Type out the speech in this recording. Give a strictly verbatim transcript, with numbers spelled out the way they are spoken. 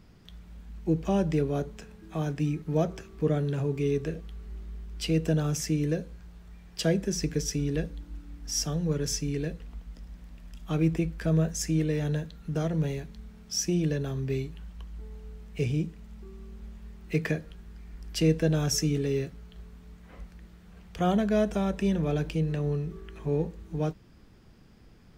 උපාද්‍යවත් ආදී වත් පුරන්නහුගේද චේතනා සීල, චෛතසික සීල, සංවර සීල, අවිතික්කම සීල යන ධර්මය සීල නම් වෙයි. එහි එක චේතනා සීලය ප්‍රාණඝාත ආදීන් වළකින්නවුන් හෝ වත්